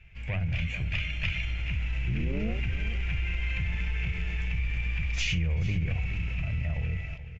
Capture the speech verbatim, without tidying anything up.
我很难说。九力哦，阿鸟喂。